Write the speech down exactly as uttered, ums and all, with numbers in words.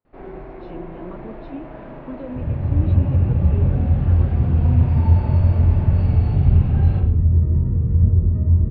Jim Yamaguchi und der medizinischen Sekretärin